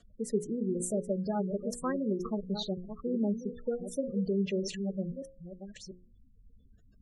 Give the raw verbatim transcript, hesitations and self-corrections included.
This was easier said than done, but they finally accomplished a three months of toilsome and dangerous travel.